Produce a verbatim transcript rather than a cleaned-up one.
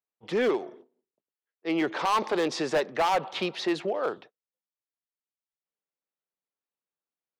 do, then your confidence is that God keeps His word.